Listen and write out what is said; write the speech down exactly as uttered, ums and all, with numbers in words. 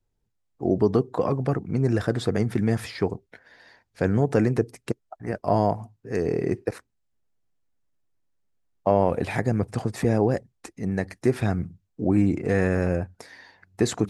وبدقة أكبر من اللي خدوا سبعين في المية في الشغل. فالنقطة اللي أنت بتتكلم عليها اه آه، التف... اه الحاجة ما بتاخد فيها وقت إنك تفهم و آه، تسكت